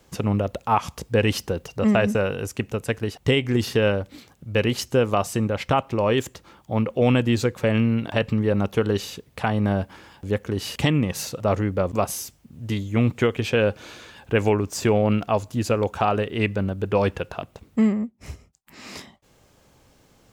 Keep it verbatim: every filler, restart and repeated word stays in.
neunzehnhundertacht berichtet. Das mhm. heißt, es gibt tatsächlich tägliche Berichte, was in der Stadt läuft. Und ohne diese Quellen hätten wir natürlich keine wirklich Kenntnis darüber, was die jungtürkische Revolution auf dieser lokalen Ebene bedeutet hat. Mhm.